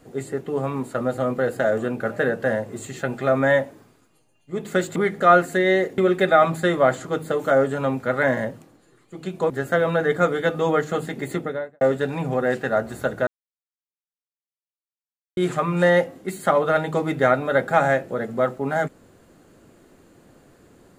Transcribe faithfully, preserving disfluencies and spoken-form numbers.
इस हेतु हम समय समय पर ऐसा आयोजन करते रहते हैं। इसी श्रृंखला में यूथ फेस्टिवल काल से फेस्टिवल के नाम से वार्षिकोत्सव का आयोजन हम कर रहे हैं, क्योंकि जैसा कि हमने देखा विगत दो वर्षों से किसी प्रकार का आयोजन नहीं हो रहे थे राज्य सरकार, हमने इस सावधानी को भी ध्यान में रखा है और एक बार पुनः